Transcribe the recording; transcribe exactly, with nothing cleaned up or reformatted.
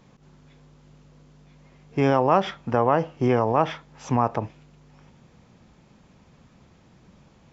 Ералаш, давай ералаш с матом.